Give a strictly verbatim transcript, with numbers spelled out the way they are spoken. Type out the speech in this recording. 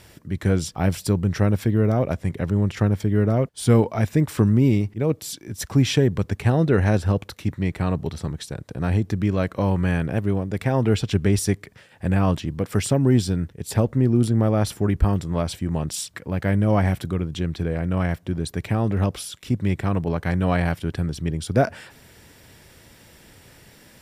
because I've still been trying to figure it out. I think everyone's trying to figure it out. So I think for me, you know, it's it's cliche, but the calendar has helped keep me accountable to some extent. And I hate to be like, oh man, everyone, the calendar is such a basic analogy, but for some reason, it's helped me losing my last forty pounds in the last few months. Like I know I have to go to the gym today. I know I have to do this. The calendar helps keep me accountable. Like I know I have to attend this meeting. So that